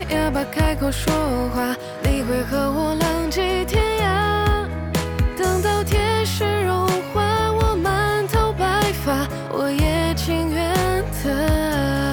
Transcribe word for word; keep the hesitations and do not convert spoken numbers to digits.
哑巴开口说话，你会和我浪迹天涯。等到天使融化我满头白发，我也情愿的。